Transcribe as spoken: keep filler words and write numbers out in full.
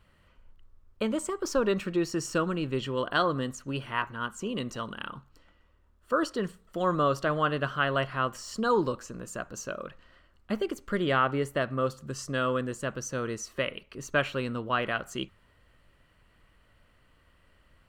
And this episode introduces so many visual elements we have not seen until now. First and foremost, I wanted to highlight how the snow looks in this episode. I think it's pretty obvious that most of the snow in this episode is fake, especially in the whiteout sequence.